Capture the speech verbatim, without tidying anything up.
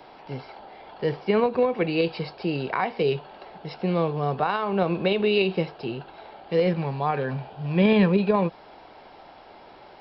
This, the Steel Locomotive or the H S T? I say the Steel Locomotive, but I don't know, maybe H S T. It is more modern. Man, we going